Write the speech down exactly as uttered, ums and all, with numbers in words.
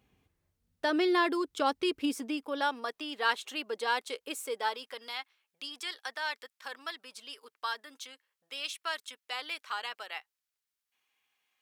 तमिलनाडु चौत्ती फीसदी कोला मती राश्ट्री बजार च हिस्सेदारी कन्नै डीजल अधारत थर्मल बिजली उत्पादन च देश भर च पैह्‌ले थाह्‌रै पर ऐ।